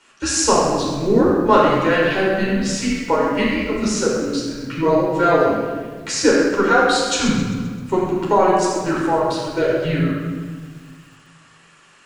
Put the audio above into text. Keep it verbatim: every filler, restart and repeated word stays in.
This sum was more money than had been received by any of the settlers in Puyallup Valley, except perhaps two from the prides of their farms for that year.